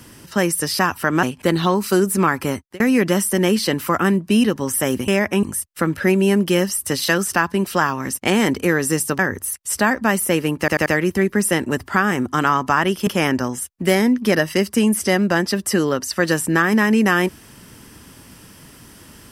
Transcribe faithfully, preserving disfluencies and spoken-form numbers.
place to shop for money than Whole Foods Market. They're your destination for unbeatable savings. From premium gifts to show-stopping flowers and irresistible desserts. Start by saving thirty-three percent with Prime on all body candles. Then get a fifteen stem bunch of tulips for just nine ninety-nine.